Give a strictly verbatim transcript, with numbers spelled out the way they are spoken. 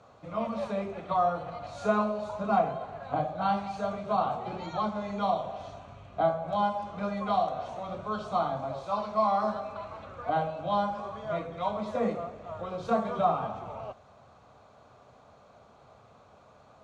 No mistake, the car sells tonight at nine seventy-five, giving me one million dollars. At one million dollars for the first time. I sell the car at one, make no mistake, for the second time.